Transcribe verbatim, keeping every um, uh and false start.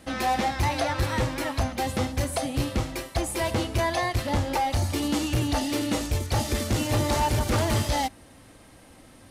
Gara ayam angkrem basa besi wis lagi galak-galak lagi. Kira kepada